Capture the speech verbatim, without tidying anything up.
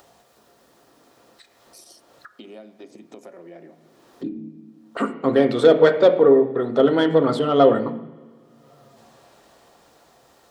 Iré al distrito ferroviario. Ok, entonces apuesta por preguntarle más información a Laura, ¿no?